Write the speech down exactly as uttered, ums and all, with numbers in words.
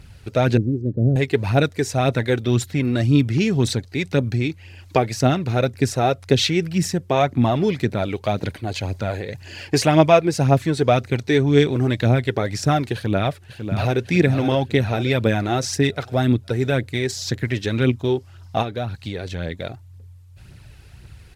सरताज अजीज ने कहा है कि भारत के साथ अगर दोस्ती नहीं भी हो सकती तब भी पाकिस्तान भारत के साथ कशीदगी से पाक मामूल के ताल्लुकात रखना चाहता है। इस्लामाबाद में सहाफ़ियों से बात करते हुए उन्होंने कहा कि पाकिस्तान के खिलाफ भारतीय रहनुमाओं के हालिया बयानात से अक़वाम मुत्तहिदा के सेक्रेटरी जनरल को आगाह किया जाएगा।